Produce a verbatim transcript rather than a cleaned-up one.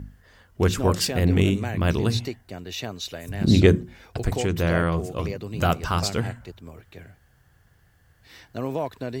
which works in me mightily. You get a picture there of, of that pastor.